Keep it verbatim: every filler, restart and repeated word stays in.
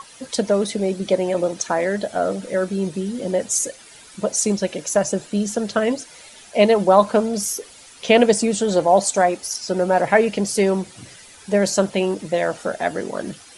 to those who may be getting a little tired of Airbnb and it's what seems like excessive fees sometimes. And it welcomes cannabis users of all stripes. So no matter how you consume, there's something there for everyone.